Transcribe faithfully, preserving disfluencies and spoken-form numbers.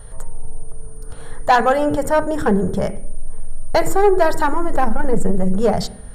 درباره این کتاب می‌خوانیم که انسان در تمام دوران زندگیش